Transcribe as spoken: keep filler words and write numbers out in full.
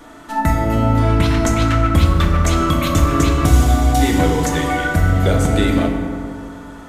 GEMA-los punkt de, das GEMA.